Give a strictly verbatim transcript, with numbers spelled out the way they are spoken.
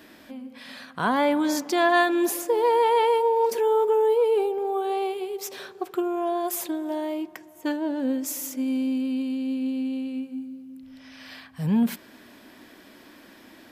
I was dancing through green waves of grass like the sea, and